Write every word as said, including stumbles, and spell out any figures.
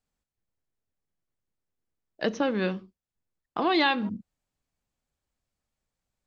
E tabii. Ama yani